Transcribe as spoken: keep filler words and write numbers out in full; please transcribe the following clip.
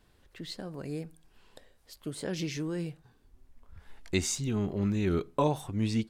Tout ça, vous voyez, tout ça, j'ai joué. Et si on, on est euh, hors musique,